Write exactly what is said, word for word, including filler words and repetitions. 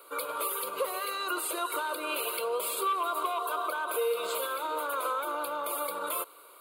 Quero seu carinho, sua boca pra beijar.